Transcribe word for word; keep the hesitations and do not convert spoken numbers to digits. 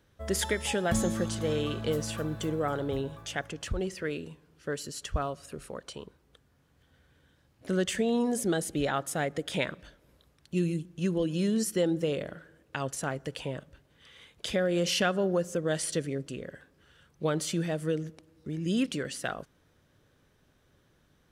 The scripture lesson for today is from Deuteronomy chapter twenty-three, verses twelve through fourteen. The latrines must be outside the camp. You, you will use them there, outside the camp. Carry a shovel with the rest of your gear. Once you have re- relieved yourself,